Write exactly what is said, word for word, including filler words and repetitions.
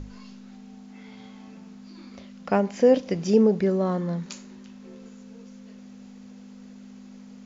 концерт димы билана